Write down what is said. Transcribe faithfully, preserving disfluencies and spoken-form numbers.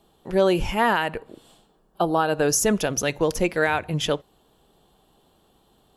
really had a lot of those symptoms. Like we'll take her out and she'll